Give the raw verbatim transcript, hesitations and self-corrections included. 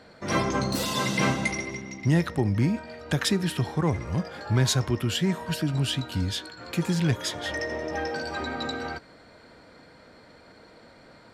Μια εκπομπή ταξίδι στο χρόνο μέσα από τους ήχους της μουσικής και της λέξης.